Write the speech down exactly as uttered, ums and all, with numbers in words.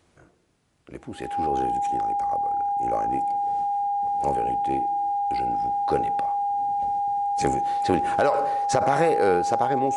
L'époux, c'est toujours Jésus-Christ dans les paraboles. Il leur a dit, en vérité, je ne vous connais pas. C'est vous, c'est vous. Alors, ça paraît, euh, ça paraît monstrueux.